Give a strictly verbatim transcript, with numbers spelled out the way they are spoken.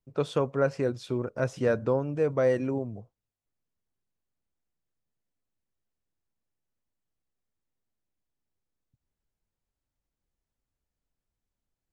viento sopla hacia el sur, ¿hacia dónde va el humo?